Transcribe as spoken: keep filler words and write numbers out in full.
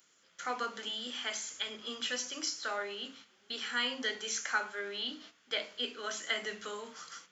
probably has an interesting story behind the discovery that it was edible.